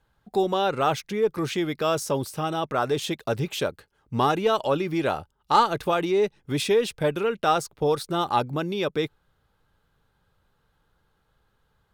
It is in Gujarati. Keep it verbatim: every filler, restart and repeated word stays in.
ઇફકોમાં રાષ્ટ્રીય કૃષિ વિકાસ સંસ્થાના પ્રાદેશિક અધિક્ષક, મારિયા ઓલિવિરા આ અઠવાડિયે વિશેષ ફેડરલ ટાસ્ક ફોર્સના આગમનની અપેક્ષા